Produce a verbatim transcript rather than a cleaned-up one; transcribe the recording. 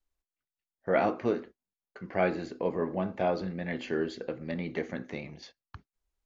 Her output comprises over one thousand miniatures of many different themes.